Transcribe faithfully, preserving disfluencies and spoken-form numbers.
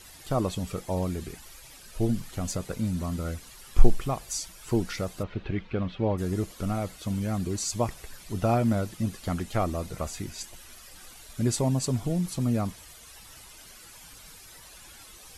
kallas hon för alibi. Hon kan sätta invandrare på plats, fortsätta förtrycka de svaga grupperna eftersom hon ju ändå är svart och därmed inte kan bli kallad rasist. Men det är sådana som hon som egentligen